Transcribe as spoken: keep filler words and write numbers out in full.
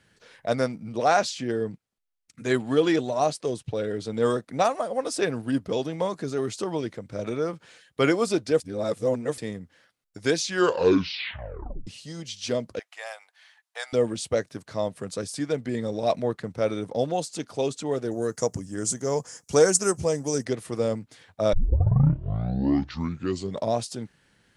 And then last year, they really lost those players, and they were not, I want to say in rebuilding mode because they were still really competitive, but it was a different live team. This year, a huge jump again in their respective conference. I see them being a lot more competitive, almost to close to where they were a couple years ago. Players that are playing really good for them, uh, Rodriguez and Austin